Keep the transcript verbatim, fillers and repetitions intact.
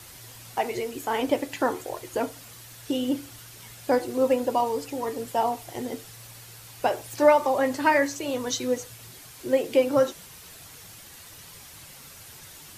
I'm using the scientific term for it. So he starts moving the bubbles towards himself, and then, but throughout the entire scene when she was getting close,